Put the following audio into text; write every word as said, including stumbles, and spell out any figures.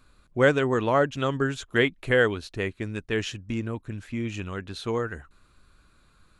Where there were large numbers, great care was taken that there should be no confusion or disorder.